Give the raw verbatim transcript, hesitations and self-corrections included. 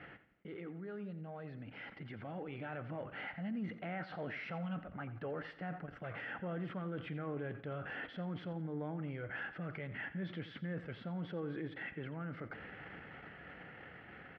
It, it really annoys me. Did you vote? Well, you got to vote. And then these assholes showing up at my doorstep with like, well, I just want to let you know that uh, so-and-so Maloney or fucking Mister Smith or so-and-so is, is, is running for...